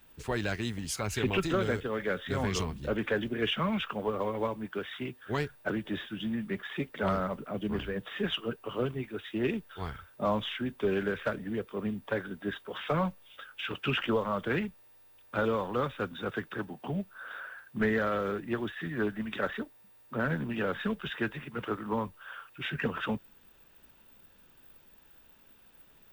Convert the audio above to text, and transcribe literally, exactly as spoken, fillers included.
Une fois il arrive, il sera assermenté le, le vingt janvier. Avec la libre-échange qu'on va avoir négocié oui. avec les États-Unis et le Mexique là, ouais. en, en deux mille vingt-six, ouais. re- renégocié. Ouais. Ensuite, euh, le, ça, lui a promis une taxe de dix pour cent sur tout ce qui va rentrer. Alors là, ça nous affecterait beaucoup. Mais euh, il y a aussi euh, l'immigration. Hein, l'immigration, puisqu'il a dit qu'il mettrait tout le monde, tous ceux qui sont